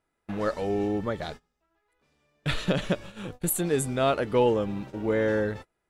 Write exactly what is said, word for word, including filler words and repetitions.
Where, oh my god. Piston is not a golem where